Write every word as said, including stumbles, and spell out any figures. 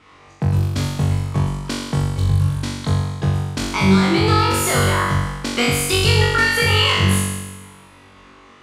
And lemon lime soda. Then stick in the fruits and hands.